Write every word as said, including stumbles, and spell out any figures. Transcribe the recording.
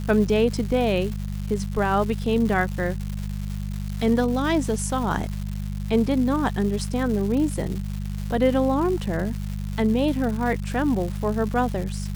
From day to day his brow became darker, and Eliza saw it, and did not understand the reason, but it alarmed her, and made her heart tremble for her brothers.